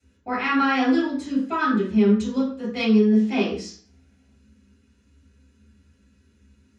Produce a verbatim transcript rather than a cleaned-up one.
Or am I a little too fond of him to look the thing in the face?